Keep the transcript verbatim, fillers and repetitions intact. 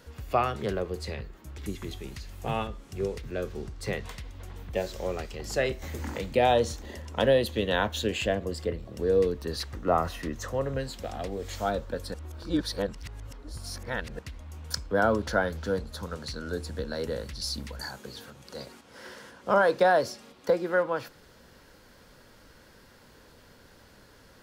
Farm your level ten. Please, please, please. Farm your level ten. That's all I can say. And guys, I know it's been an absolute shambles getting wheeled this last few tournaments, but I will try better. Keep scan, scan. Well, I will try and join the tournaments a little bit later and just see what happens from there. All right, guys. Thank you very much.